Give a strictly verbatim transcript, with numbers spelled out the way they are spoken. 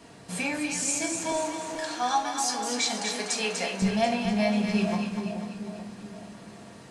Very simple, common solution to fatigue that many, many people